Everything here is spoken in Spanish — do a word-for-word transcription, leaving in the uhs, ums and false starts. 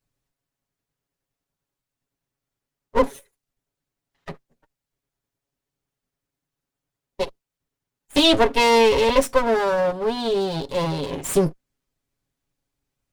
Uf, sí. Sí, porque él es como muy eh,